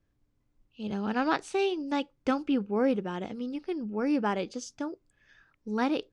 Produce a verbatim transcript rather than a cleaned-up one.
You know, and I'm not saying like don't be worried about it. I mean, you can worry about it, just don't let it